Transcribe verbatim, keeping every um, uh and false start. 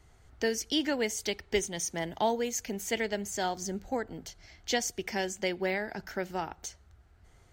Those egoistic businessmen always consider themselves important just because they wear a cravat.